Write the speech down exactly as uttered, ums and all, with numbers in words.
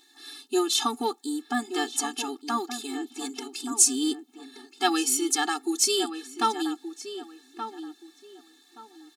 有超过一半的加州稻田变得贫瘠。戴维斯加大估计，稻米